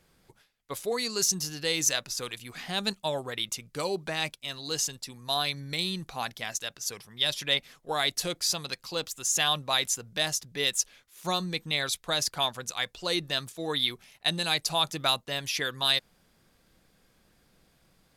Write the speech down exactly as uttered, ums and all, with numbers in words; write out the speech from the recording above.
Before you listen to today's episode, if you haven't already, to go back and listen to my main podcast episode from yesterday, where I took some of the clips, the sound bites, the best bits from McNair's press conference. I played them for you, and then I talked about them, shared my